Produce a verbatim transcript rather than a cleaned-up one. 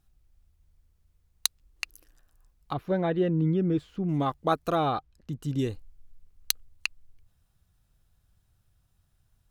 Afwen ngadi ninye mesu makpatra titilie.